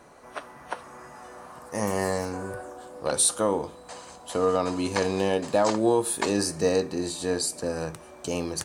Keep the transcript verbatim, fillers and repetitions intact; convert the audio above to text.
And let's go. So we're gonna be heading there. That wolf is dead. It's just the uh, game is